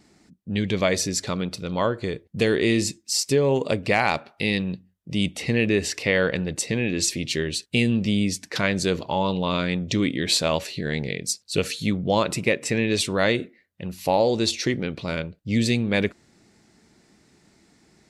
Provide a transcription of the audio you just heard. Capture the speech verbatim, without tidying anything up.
new devices come into the market, there is still a gap in the tinnitus care and the tinnitus features in these kinds of online do-it-yourself hearing aids. So if you want to get tinnitus right and follow this treatment plan using medical